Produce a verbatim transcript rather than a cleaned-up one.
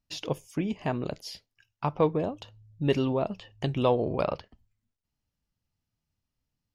List of three hamlets: Upper Weald, Middle Weald and Lower Weald.